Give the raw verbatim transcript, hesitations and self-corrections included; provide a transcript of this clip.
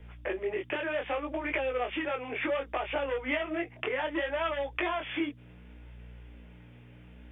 El Ministerio de Salud Pública de Brasil anunció el pasado viernes que ha llenado casi